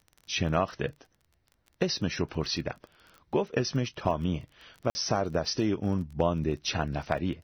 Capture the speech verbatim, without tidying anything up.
شناختت. اسمشو پرسیدم. گفت اسمش تامیه و سردسته اون باند چند نفریه.